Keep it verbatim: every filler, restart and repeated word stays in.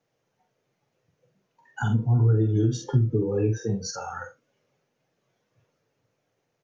I'm already used to the way things are.